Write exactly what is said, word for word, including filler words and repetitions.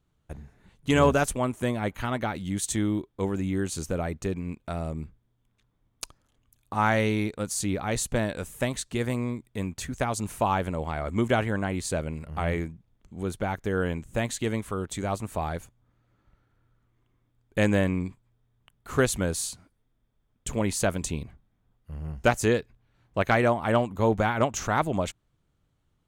You know, that's one thing I kind of got used to over the years is that I didn't. Um, I let's see. I spent a Thanksgiving in two thousand five in Ohio. I moved out here in ninety-seven. Mm-hmm. I was back there in Thanksgiving for two thousand five, and then Christmas twenty seventeen. Mm-hmm. That's it. Like I don't. I don't go back. I don't travel much.